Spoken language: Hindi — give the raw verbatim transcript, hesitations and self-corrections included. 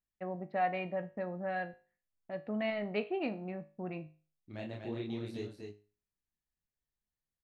वो बेचारे इधर से उधर। तूने देखी न्यूज़ पूरी? मैंने पूरी न्यूज